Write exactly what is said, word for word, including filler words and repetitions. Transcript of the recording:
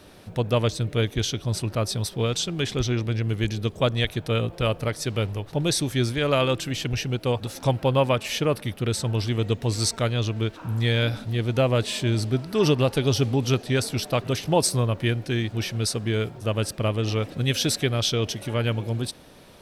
poddawać ten projekt jeszcze konsultacjom społecznym. Myślę, że już będziemy wiedzieć dokładnie, jakie to, te atrakcje będą. Pomysłów jest wiele, ale oczywiście musimy to wkomponować w środki, które są możliwe do pozyskania, żeby nie, nie wydawać zbyt dużo, dlatego że budżet jest już tak dość mocno napięty i musimy sobie zdawać sprawę, że no nie wszystkie nasze oczekiwania mogą być